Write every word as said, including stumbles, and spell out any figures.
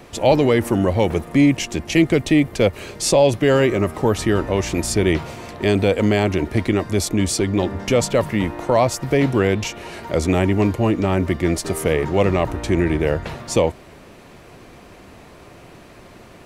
all the way from Rehoboth Beach to Chincoteague to Salisbury, and of course here in Ocean City. And uh, imagine picking up this new signal just after you cross the Bay Bridge as ninety-one point nine begins to fade. What an opportunity there. So